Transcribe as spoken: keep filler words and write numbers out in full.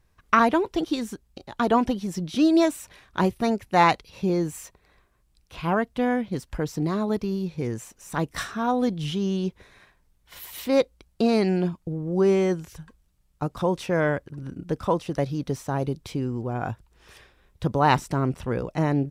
I don't think he's I don't think he's a genius. I think that his character, his personality, his psychology fit in with a culture, the culture that he decided to uh, to blast on through. And